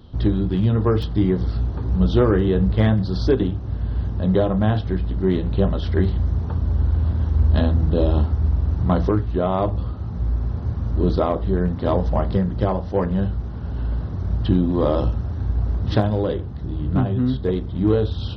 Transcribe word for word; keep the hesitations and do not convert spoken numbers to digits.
to the University of Missouri in Kansas City and got a master's degree in chemistry. And uh, my first job was out here in California. I came to California to uh, China Lake, the United mm-hmm. States, U S